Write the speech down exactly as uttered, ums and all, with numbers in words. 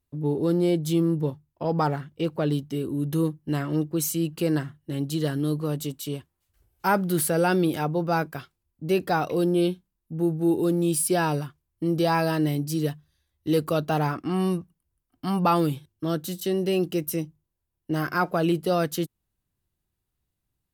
bụ onye ji mbọ ọ gbara ịkwalite udo na nkwụsi ike na Naịjirịa n'oge ọchịchị ya. Abdulsalami Abubakar dịka onye bụbu onyeisiala ndị agha Naịjirịa lekọtara mgbanwe n'ọchịchị ndị nkịtị na-akwalite ọchịchị